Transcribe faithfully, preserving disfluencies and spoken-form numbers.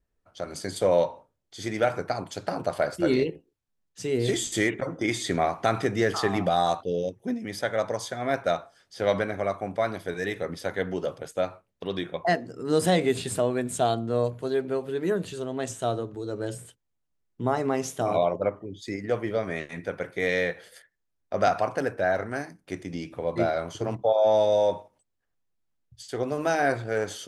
Cioè, nel senso, ci si diverte tanto, c'è tanta festa lì. Sì? Sì, Sì? sì, tantissima, tanti addio al Ah, celibato. Quindi mi sa che la prossima meta, se va bene con la compagna Federico, mi sa che è Budapest, eh? Te lo dico. eh, lo sai che ci stavo pensando? Potrebbe, potrebbe- io non ci sono mai stato a Budapest. Mai, mai No, stato. guarda, te la consiglio vivamente perché, vabbè, a parte le terme, che ti dico, Sì. vabbè, sono un po'. Secondo me, eh,